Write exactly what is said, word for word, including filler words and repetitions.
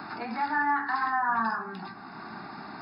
Ella va a